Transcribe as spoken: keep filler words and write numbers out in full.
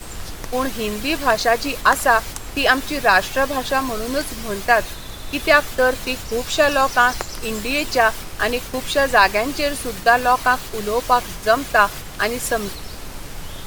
पूण हिंदी भाशा जी आसा ती आमची राष्ट्रभाषा म्हणूनच म्हणटात कित्याक तर ती खुबश्या लोकांक इंडियेच्या आनी खुबश्या जाग्यांचेर सुद्दां लोकांक उलोवपाक जमता आनी सम